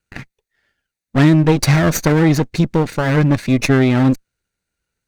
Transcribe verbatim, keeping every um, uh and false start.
When they tell stories of people far in the future, you know,